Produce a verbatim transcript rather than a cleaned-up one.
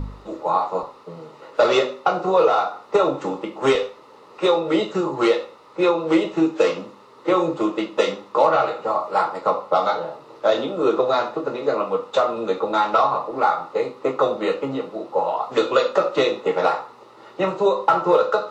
Vụ quá thôi. Ừ. Tại vì ăn thua là cái ông chủ tịch huyện, cái ông bí thư huyện, cái ông bí thư tỉnh, cái ông chủ tịch tỉnh có ra lệnh cho họ làm hay không, phải không ạ? À, những người công an, chúng ta nghĩ rằng là một trăm người công an đó họ cũng làm cái cái công việc, cái nhiệm vụ của họ được lệnh cấp trên thì phải làm. Nhưng thua ăn thua là cấp